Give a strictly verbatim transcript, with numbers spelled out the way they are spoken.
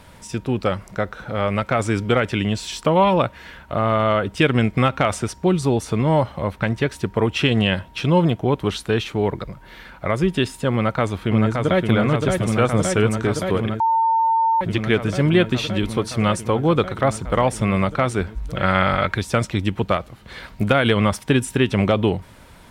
Института как наказа избирателей не существовало. Термин «наказ» использовался, но в контексте поручения чиновнику от вышестоящего органа. Развитие системы наказов именно избирателей, оно тесно связано с советской историей. Декрет о земле тысяча девятьсот семнадцатого года как раз опирался на наказы крестьянских депутатов. Далее у нас в тысяча девятьсот тридцать третьем году